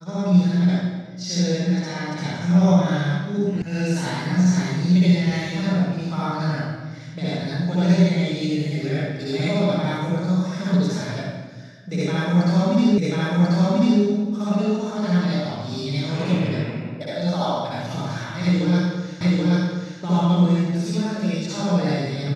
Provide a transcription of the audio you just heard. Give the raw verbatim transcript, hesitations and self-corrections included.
ก็มีแบบเชิญอาจารย์จากข้างนอกมาพูดเออสายนั้นสายนี้เป็นยังไงถ้าแบบมีความถนัดแบบนั้นควรเล่นยังไงดีหรือแบบหรือไม่ก็บางคนก็ให้คำปรึกษาแบบเด็กบางคนเขาไม่รู้เด็กบางคนเขาไม่รู้เขาไม่รู้เขาจะทำอะไรต่อดีเนี่ยเขาจะแบบแบบตอบแบบสอบถามให้รู้ว่าให้รู้ว่าลองประเมินดูซิว่าตัวเองชอบอะไรเนี่ย